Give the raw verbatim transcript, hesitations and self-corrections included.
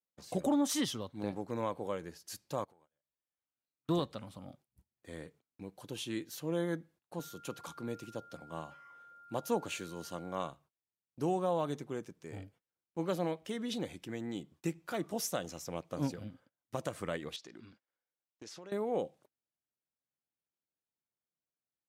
心の師でしょだって。もう僕の憧れです。ずっと憧れ。どうだったのその。でもう今年それこそちょっと革命的だったのが、松岡修造さんが動画を上げてくれてて、うん、僕がその ケービーシー の壁面にでっかいポスターにさせてもらったんですよ、うんうん、バタフライをしてる、うん、でそれを